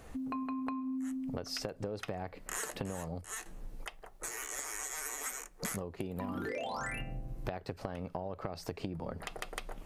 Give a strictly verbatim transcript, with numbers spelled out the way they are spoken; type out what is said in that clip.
Let's set those back to normal. Low key, now I'm back to playing all across the keyboard.